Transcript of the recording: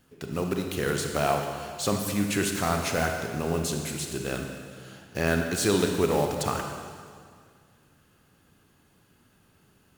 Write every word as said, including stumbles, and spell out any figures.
that nobody cares about, some futures contract that no one's interested in, and it's illiquid all the time.